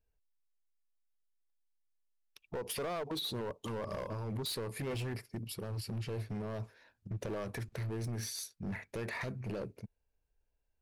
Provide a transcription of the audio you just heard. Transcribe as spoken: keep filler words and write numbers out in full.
هو بصراحة بص هو هو هو بص هو في مشاكل كتير بصراحة، بس أنا شايف إن هو أنت لو هتفتح بيزنس محتاج حد، لا